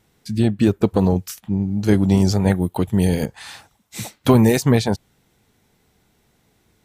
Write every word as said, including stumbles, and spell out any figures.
Един бия тъпана от две години за него, който ми е... Той не е смешен.